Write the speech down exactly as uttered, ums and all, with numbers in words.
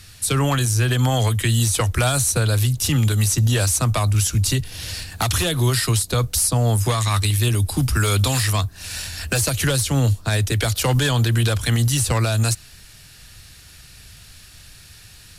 Selon les éléments recueillis sur place, la victime domiciliée à Saint-Pardoux-Soutier a pris à gauche au stop sans voir arriver le couple d'Angevin. La circulation a été perturbée en début d'après-midi sur la nationale.